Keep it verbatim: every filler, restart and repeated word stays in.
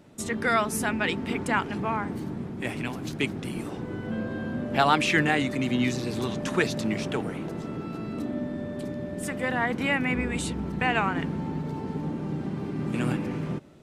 Just a girl somebody picked out in a bar. Yeah, you know what? Big deal. Hell, I'm sure now you can even use it as a little twist in your story. It's a good idea. Maybe we should bet on it. You know what?